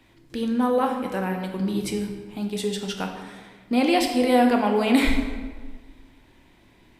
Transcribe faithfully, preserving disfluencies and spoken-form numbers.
pinnalla ja tällainen niin kuin Me Too-henkisyys, koska neljäs kirja, jonka mä luin